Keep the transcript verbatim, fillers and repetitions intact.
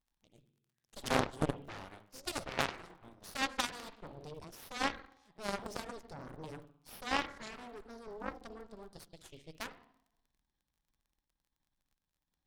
So fare la puntica, so uh, usare il tornio, so fare una cosa molto molto molto specifica